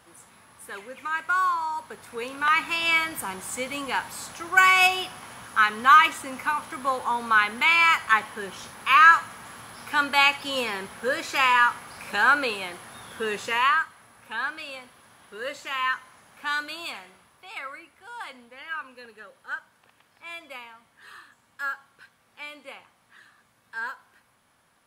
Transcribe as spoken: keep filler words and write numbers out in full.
So with my ball between my hands, I'm sitting up straight. I'm nice and comfortable on my mat. I push out, come back in, push out, come in, push out, come in, push out, come in. Very good. Now I'm going to go up and down, up and down, up